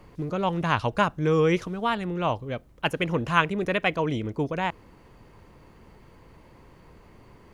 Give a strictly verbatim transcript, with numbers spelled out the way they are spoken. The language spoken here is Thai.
มึงก็ลองด่าเขากลับเลยเขาไม่ว่าอะไรมึงหรอกแบบอาจจะเป็นหนทางที่มึงจะได้ไปเกาหลีเหมือนกูก็ได้